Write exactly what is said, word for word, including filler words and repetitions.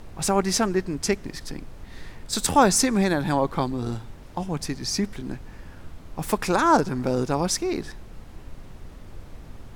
Og så var det sådan lidt en teknisk ting. Så tror jeg simpelthen, at han var kommet over til disciplene og forklarede dem, hvad der var sket.